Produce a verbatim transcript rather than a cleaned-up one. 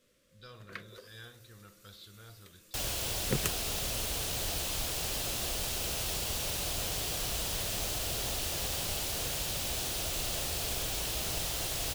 Donnell è anche un appassionato lettore.